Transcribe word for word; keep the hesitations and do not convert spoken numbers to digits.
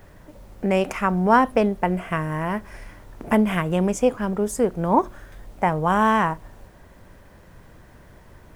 ในคำว่าเป็นปัญหาปัญหายังไม่ใช่ความรู้สึกเนาะแต่ว่า